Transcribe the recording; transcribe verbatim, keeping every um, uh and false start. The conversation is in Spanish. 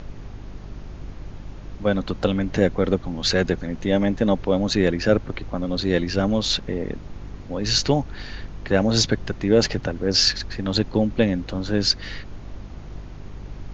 Bueno, totalmente de acuerdo con usted. Definitivamente no podemos idealizar porque cuando nos idealizamos, eh, como dices tú, creamos expectativas que tal vez si no se cumplen, entonces